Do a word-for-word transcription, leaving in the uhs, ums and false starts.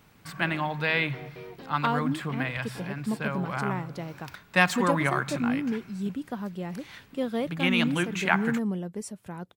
spending all day on the road to Emmaus, and so um, that's where we are tonight. Beginning in Luke chapter